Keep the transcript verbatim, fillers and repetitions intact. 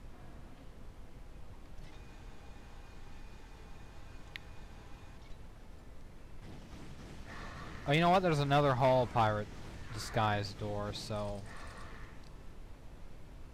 Oh, you know what? There's another Hall Pirate disguise door, so